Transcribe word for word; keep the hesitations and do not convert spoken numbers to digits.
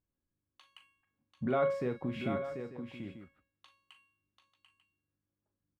Black circle shape.